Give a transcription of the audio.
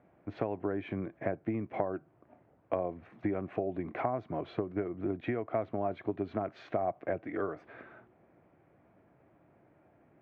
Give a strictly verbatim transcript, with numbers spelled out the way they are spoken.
the celebration at being part of the unfolding cosmos. So the, the geocosmological does not stop at the Earth.